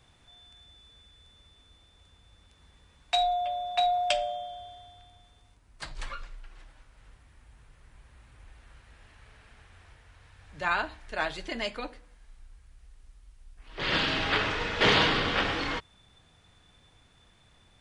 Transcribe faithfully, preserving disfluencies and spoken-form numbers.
Da, tražite nekog?